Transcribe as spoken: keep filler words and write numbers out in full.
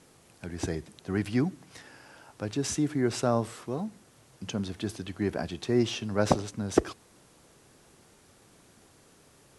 how do you say it, the review. But just see for yourself, well, in terms of just the degree of agitation, restlessness,